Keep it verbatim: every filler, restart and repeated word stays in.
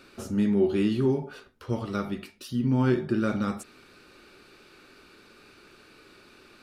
Memorejo por la viktimoj de la nacia.